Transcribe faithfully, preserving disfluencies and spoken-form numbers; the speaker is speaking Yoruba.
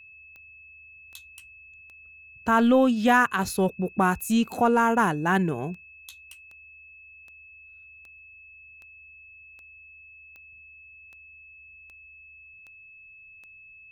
Ta ló yá aṣọ pupa tí Kọ́lá rà lánàá?